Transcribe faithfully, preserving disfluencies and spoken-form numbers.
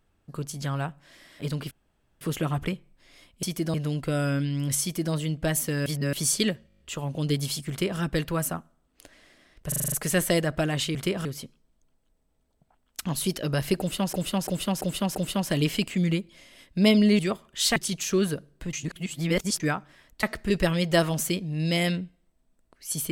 quotidien-là. Et donc, il faut se le rappeler. Et si tu es dans, donc, euh, si t'es dans une passe euh, difficile, tu rencontres des difficultés, rappelle-toi ça. Parce que ça, ça aide à pas lâcher aussi. Ensuite, euh, bah, fais confiance, confiance, confiance, confiance, confiance à l'effet cumulé. Même les durs, chaque petite chose peut tu as, chaque peu permet d'avancer, même si c'est